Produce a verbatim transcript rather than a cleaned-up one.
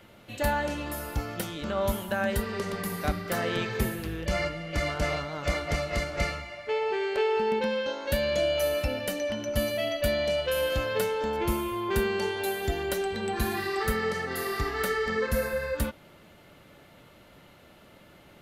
ใจพี่น้องใดกับใจคืน